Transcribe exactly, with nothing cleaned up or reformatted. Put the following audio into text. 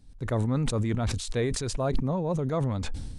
The government of the United States is like no other government.